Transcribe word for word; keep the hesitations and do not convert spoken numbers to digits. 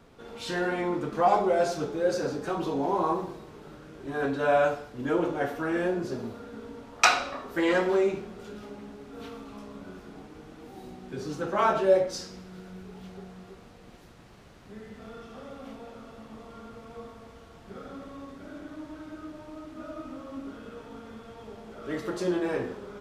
sharing the progress with this as it comes along. And, uh, you know, with my friends and family. This is the project. Thanks for tuning in.